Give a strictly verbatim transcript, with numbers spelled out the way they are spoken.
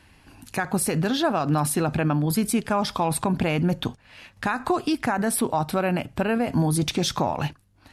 Kako se država odnosila prema muzici kao školskom predmetu? Kako i kada su otvorene prve muzičke škole?